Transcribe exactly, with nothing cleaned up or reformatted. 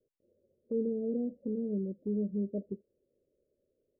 Una obra llena de motivos muy particulares.